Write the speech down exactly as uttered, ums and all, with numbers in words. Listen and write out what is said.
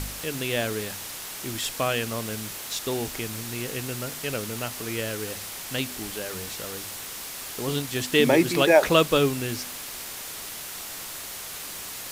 in the area who was spying on him, stalking in the in the you know in the Napoli area, Naples area. Sorry, it wasn't just him. Maybe it was like club owners.